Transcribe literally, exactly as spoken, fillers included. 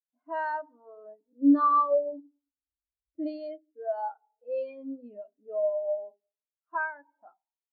have uh, no place uh, in your, your heart.